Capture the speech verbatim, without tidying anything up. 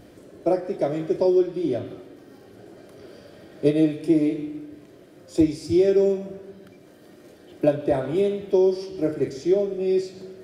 prácticamente todo el día, en el que se hicieron planteamientos, reflexiones